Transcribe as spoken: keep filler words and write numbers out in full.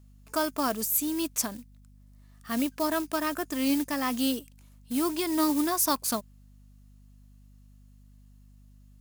विकल्पहरू सीमित छन्! हामी परम्परागत ऋणका लागि योग्य नहुन सक्छौँ।